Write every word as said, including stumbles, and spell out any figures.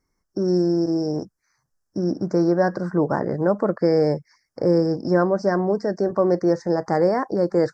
y, y- y te lleve a otros lugares, ¿no? Porque eh, llevamos ya mucho tiempo metidos en la tarea y hay que